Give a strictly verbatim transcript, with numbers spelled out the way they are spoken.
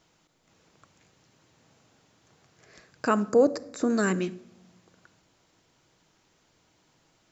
компот цунами